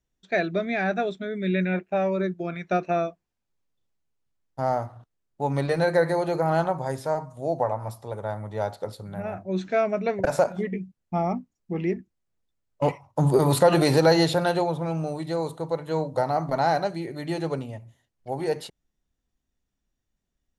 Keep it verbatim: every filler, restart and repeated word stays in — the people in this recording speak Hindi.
उसका एल्बम ही आया था, उसमें भी मिलियनर था और एक बोनीता था। हाँ, वो मिलियनर करके वो जो गाना है ना भाई साहब, वो बड़ा मस्त लग रहा है मुझे आजकल सुनने हाँ में। उसका मतलब ऐसा वीडियो। हाँ बोलिए। उ- उ- उसका जो विजुअलाइजेशन है, जो उसमें मूवी जो उसके ऊपर जो गाना बनाया है ना, वी, वीडियो जो बनी है, वो भी अच्छी